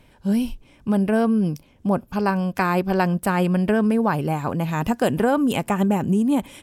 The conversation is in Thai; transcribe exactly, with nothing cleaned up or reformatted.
เฮ้ยมันเริ่มหมดพลังกายพลังใจมันเริ่มไม่ไหวแล้วนะคะถ้าเกิดเริ่มมีอาการแบบนี้เนี่ย